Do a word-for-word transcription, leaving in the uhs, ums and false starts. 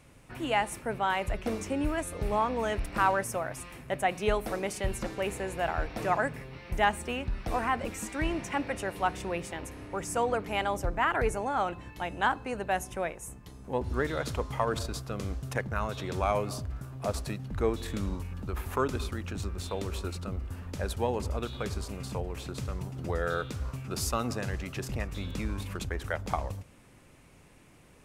U P S provides a continuous, long-lived power source that's ideal for missions to places that are dark, dusty, or have extreme temperature fluctuations, where solar panels or batteries alone might not be the best choice. Well, radioisotope power system technology allows us to go to the furthest reaches of the solar system, as well as other places in the solar system where the sun's energy just can't be used for spacecraft power.